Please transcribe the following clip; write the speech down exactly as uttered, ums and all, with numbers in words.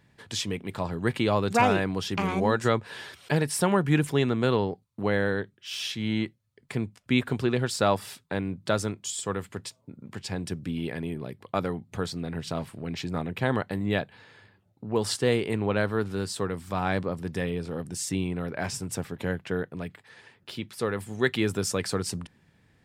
Does she make me call her Ricky all the time? Right. Will she bring and... wardrobe? And it's somewhere beautifully in the middle where she can be completely herself and doesn't sort of pre- pretend to be any like other person than herself when she's not on camera, and yet will stay in whatever the sort of vibe of the day is or of the scene or the essence of her character, and like keep sort of Ricky is this like sort of sub-